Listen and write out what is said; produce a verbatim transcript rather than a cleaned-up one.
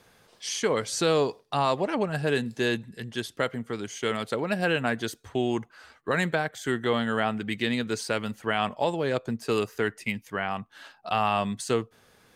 Sure. So, uh, what I went ahead and did, and just prepping for the show notes, I went ahead and I just pulled running backs who are going around the beginning of the seventh round all the way up until the thirteenth round. Um, so